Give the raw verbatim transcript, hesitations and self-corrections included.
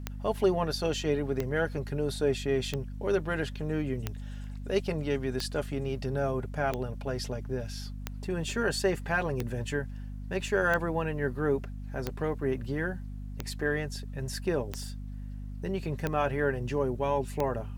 hopefully one associated with the American Canoe Association or the British Canoe Union. They can give you the stuff you need to know to paddle in a place like this. To ensure a safe paddling adventure, make sure everyone in your group has appropriate gear, experience, and skills. Then you can come out here and enjoy wild Florida